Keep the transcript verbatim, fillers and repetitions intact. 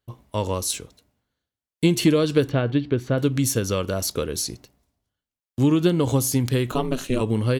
آغاز شد. این تیراژ به تدریج به صد و بیست هزار دستگاه رسید. ورود نخستین پیکان به خیابون‌های